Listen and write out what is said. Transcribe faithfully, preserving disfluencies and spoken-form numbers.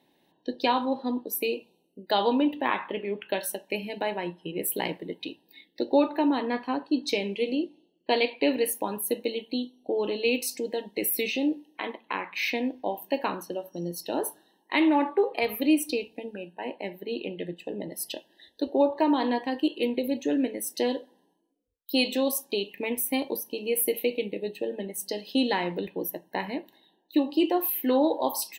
तो क्या वो हम उसे गवर्नमेंट पे एट्रीब्यूट कर सकते हैं बाय वाइकेरियस लायबिलिटी। तो कोर्ट का मानना था कि generally collective responsibility correlates to the decision and action of the council of ministers and not to every statement made by every individual minister. तो कोर्ट का मानना था कि इंडिविजुअल मिनिस्टर के जो स्टेटमेंट्स हैं उसके लिए सिर्फ एक इंडिविजुअल मिनिस्टर ही लायबल हो सकता है, क्योंकि द फ्लो ऑफ